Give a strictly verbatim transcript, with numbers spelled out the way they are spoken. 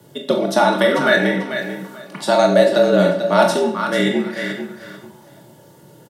et dokumentaren Retromanden. Så er der en mand, der hedder Martin med inden.